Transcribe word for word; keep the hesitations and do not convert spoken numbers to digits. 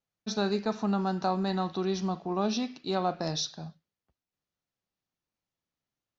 Es dedica fonamentalment al turisme ecològic i a la pesca.